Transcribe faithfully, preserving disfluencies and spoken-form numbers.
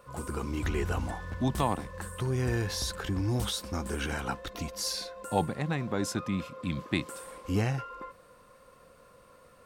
kot ga mi gledamo. V torek. To je skrivnostna dežela ptic. Ob enaindvajsetih in pet. Je